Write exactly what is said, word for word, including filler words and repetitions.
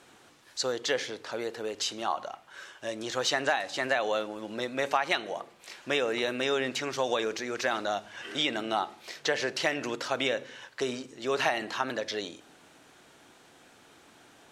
所以这是特别特别奇妙的。呃，你说现在现在我我没没发现过，没有也没有人听说过有有这样的异能啊。这是天主特别给犹太人他们的旨意。